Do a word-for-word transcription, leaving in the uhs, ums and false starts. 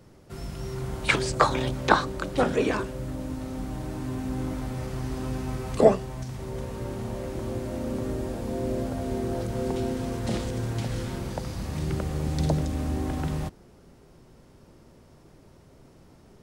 You must call a doctor, Rian. Go on.